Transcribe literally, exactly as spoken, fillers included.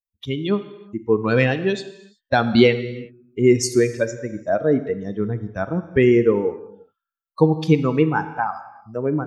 pequeño, tipo nueve años, también estuve en clases de guitarra y tenía yo una guitarra, pero como que no me mataba, no me mataba.